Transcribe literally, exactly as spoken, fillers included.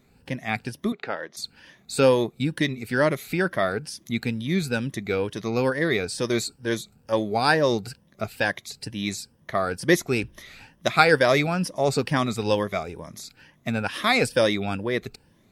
can act as boot cards. So you can, if you're out of fear cards, you can use them to go to the lower areas. So there's there's a wild effect to these cards. Basically, the higher value ones also count as the lower value ones. And then the highest value one, way at the